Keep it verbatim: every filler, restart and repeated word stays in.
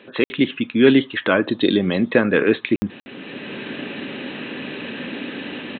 tatsächlich figürlich gestaltete Elemente an der östlichen